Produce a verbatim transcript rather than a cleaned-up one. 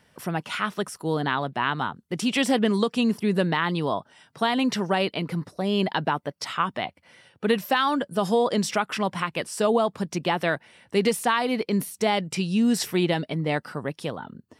from a Catholic school in Alabama. The teachers had been looking through the manual, planning to write and complain about the topic, but had found the whole instructional packet so well put together, they decided instead to use freedom in their curriculum.